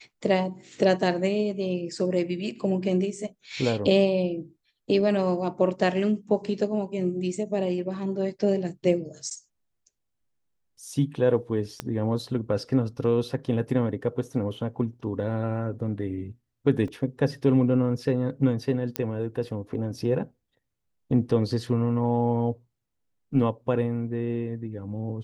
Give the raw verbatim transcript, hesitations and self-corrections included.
tra- tratar de, de sobrevivir, como quien dice. Claro. Eh, y bueno, aportarle un poquito, como quien dice, para ir bajando esto de las deudas. Sí, claro, pues digamos, lo que pasa es que nosotros aquí en Latinoamérica pues tenemos una cultura donde, pues de hecho casi todo el mundo no enseña, no enseña el tema de educación financiera, entonces uno no, no aprende, digamos,